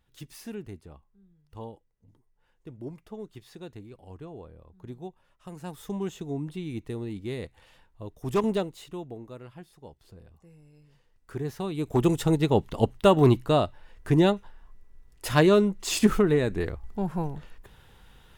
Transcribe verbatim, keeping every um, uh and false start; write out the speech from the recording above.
깁스를 대죠. 음. 더 근데 몸통은 깁스가 되기 어려워요. 음. 그리고 항상 숨을 쉬고 움직이기 때문에 이게 어, 고정장치로 뭔가를 할 수가 없어요. 네. 그래서 이게 고정장치가 없, 없다 보니까 그냥 자연 치료를 해야 돼요. 어허.